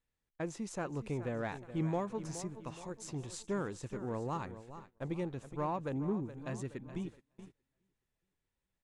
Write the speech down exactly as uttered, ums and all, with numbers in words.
As he sat looking thereat, he marveled to see that the heart seemed to stir as if it were alive, and began to throb and move as if it beat.